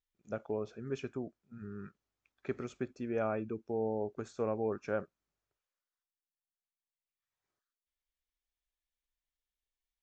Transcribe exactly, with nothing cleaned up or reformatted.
da cosa. Invece tu, mh, che prospettive hai dopo questo lavoro? Cioè,